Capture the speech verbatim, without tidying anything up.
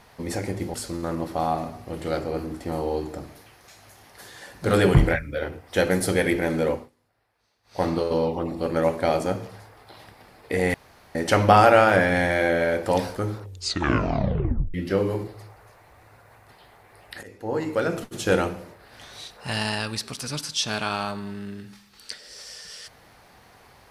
Mi sa che tipo forse un anno fa ho giocato per l'ultima volta. Però devo riprendere, cioè penso che riprenderò quando, quando tornerò a casa. E Ciambara è top Sì. il gioco. E poi quale altro c'era? Eh, Wii Sport Resort c'era... mm,